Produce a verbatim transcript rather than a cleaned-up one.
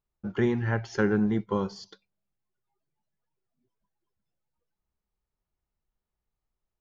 My brain had suddenly burst.